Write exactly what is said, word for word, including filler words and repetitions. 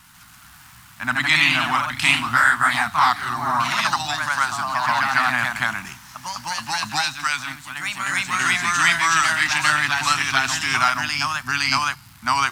In the beginning of what became a very, very unpopular war, we had a bold president called John F. Kennedy. A bold, a bold, a bold president, a dreamer, a dreamer, a visionary, politically astute. I don't really know that